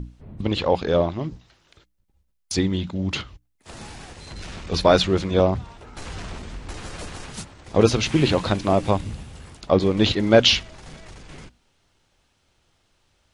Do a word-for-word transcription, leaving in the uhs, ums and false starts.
bin ich auch eher, ne? Semi-gut. Das weiß Riven ja. Aber deshalb spiele ich auch keinen Sniper. Also nicht im Match.